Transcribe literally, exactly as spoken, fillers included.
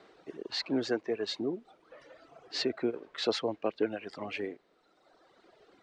Ce qui nous intéresse, nous, c'est que, que ce soit un partenaire étranger